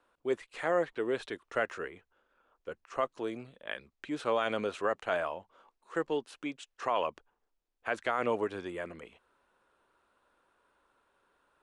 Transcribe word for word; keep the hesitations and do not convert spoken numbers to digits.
With characteristic treachery, the truckling and pusillanimous reptile, crippled speech Trollope, has gone over to the enemy.